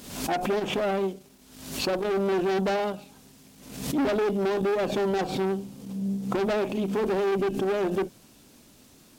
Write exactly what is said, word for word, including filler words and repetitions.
Après Chai, savait une maison basse, il allait demander à son maçon comment il faudrait des toises de